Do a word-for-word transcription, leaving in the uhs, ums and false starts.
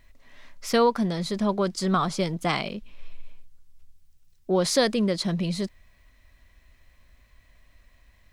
所以我可能是透过织毛线，在我设定的成品是